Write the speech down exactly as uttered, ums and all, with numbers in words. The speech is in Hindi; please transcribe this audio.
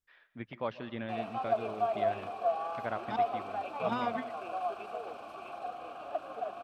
विकी कौशल जी ने उनका जो किया है, अगर आपने देखी हो। हाँ अभी